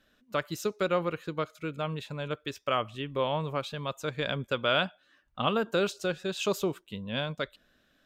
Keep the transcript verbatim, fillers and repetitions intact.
Taki super rower chyba, który dla mnie się najlepiej sprawdzi, bo on właśnie ma cechy M T B, ale też cechy szosówki, nie? Taki